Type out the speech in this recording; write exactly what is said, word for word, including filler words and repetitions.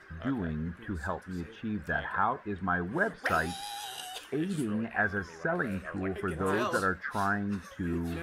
doing to help me achieve that? How is my website aiding as a selling tool for those that are trying to